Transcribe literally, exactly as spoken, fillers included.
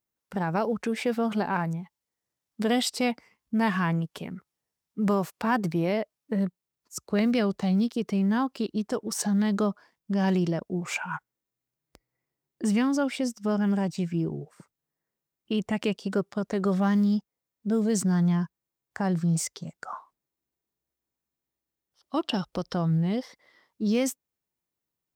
prawa uczył się w Orleanie. Wreszcie mechanikiem, bo w Padwie y, zgłębiał tajniki tej nauki i to u samego Galileusza. Związał się z dworem Radziwiłłów i tak jak jego protegowani był wyznania kalwińskiego. W oczach potomnych jest